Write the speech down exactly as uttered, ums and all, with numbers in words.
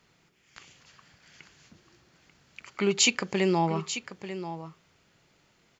включи коплинова